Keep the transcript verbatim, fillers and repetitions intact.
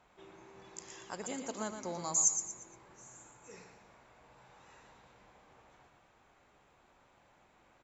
а где интернет то у нас